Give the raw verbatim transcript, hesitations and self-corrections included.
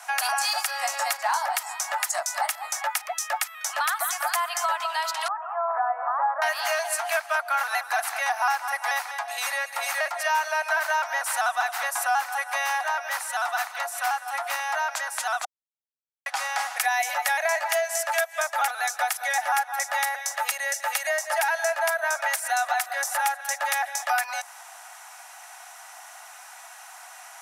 DJ Kanchanraj Muzaffarpur मां सितारा recording studio. देश के पकड़ ले कस के हाथ के धीरे धीरे चालन रमेश सभा के साथ के रमेश सभा के साथ के रमेश सभा राइटर देश के पकड़ ले कस के हाथ के धीरे धीरे चालन रमेश सभा के साथ के पानी